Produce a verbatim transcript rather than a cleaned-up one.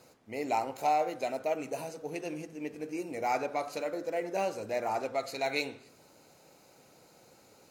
මේ ලංකාවේ ජනතාව නිදහස කොහෙද මෙතන තියෙන්නේ? රාජපක්ෂලාට විතරයි නිදහස. දැන් රාජපක්ෂලාගෙන්